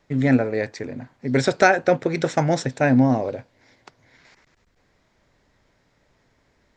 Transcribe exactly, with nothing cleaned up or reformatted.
Es bien la realidad chilena. Y por eso está, está un poquito famosa, está de moda ahora.